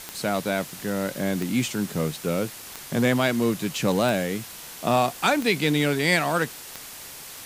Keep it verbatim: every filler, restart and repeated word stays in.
South Africa and the eastern coast does, and they might move to Chile. Uh, I'm thinking, you know, the Antarctic